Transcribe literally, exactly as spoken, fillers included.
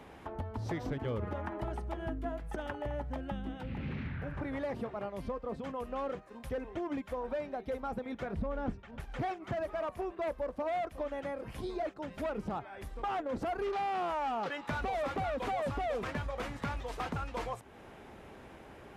Sí, señor. Un privilegio para nosotros, un honor que el público venga, aquí hay más de mil personas. Gente de Carapungo, por favor, con energía y con fuerza. ¡Manos arriba! Brincando, todos, todos, todos, todos. Brincando, saltando,